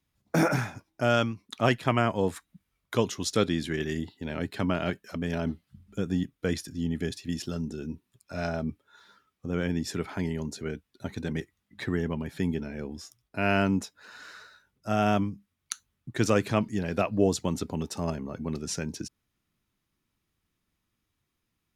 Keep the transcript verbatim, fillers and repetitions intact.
um, I come out of cultural studies, really. You know, I come out. I mean, I'm at the based at the University of East London, um, although only sort of hanging on to an academic career by my fingernails, and um, because I come, you know, that was once upon a time like one of the centres